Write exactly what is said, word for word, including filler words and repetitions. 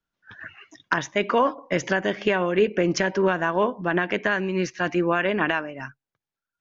Hasteko, estrategia hori pentsatua dago banaketa administratiboaren arabera.